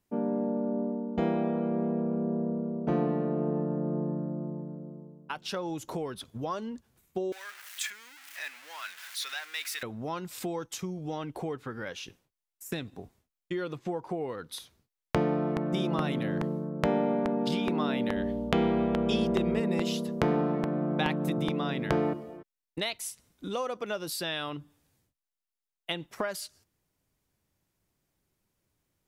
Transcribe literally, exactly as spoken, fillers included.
I chose chords one, four, two, and one. So that makes it a one, four, two, one chord progression. Simple. Here are the four chords. D minor, G minor, E diminished, back to D minor. Next, load up another sound and press